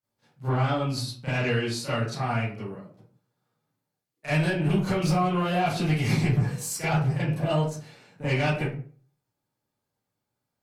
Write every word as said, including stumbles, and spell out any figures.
Brown's batters start tying the rope. And then who comes on right after the game? Scott Van Pelt. They got the